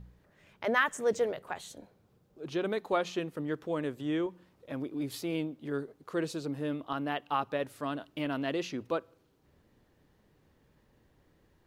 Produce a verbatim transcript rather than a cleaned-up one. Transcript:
And that's a legitimate question. Legitimate question from your point of view, and we, we've seen your criticism of him on that op-ed front and on that issue. But